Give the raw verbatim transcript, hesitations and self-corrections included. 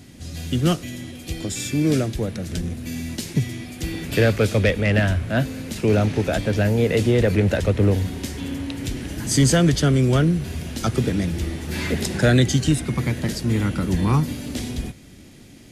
If not, kau suruh lampu atas langit. Kenapa kau Batman lah? Ha? Suruh lampu kat atas langit aja dah boleh minta kau tolong. Since I'm the charming one, aku Batman. Kerana Cici suka pakai tights merah kat rumah,